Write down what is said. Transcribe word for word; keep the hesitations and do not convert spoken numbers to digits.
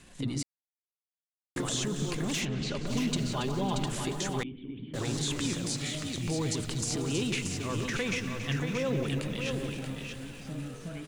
It is certain commissions appointed by law to fix rate disputes, boards of conciliation, arbitration, and railway commission.